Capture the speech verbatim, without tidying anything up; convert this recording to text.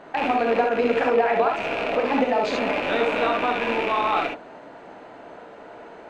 أفهم المدربين كانوا لاعبات والحمد لله والشكر. ليس الأفضل في المباراة.